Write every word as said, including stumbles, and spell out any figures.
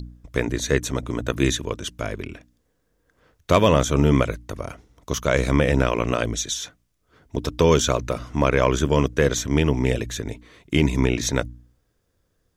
Pentin seitsemänkymmentäviisivuotispäiville. Tavallaan se on ymmärrettävää, koska eihän me enää olla naimisissa. Mutta toisaalta Maria olisi voinut tehdä sen minun mielikseni inhimillisenä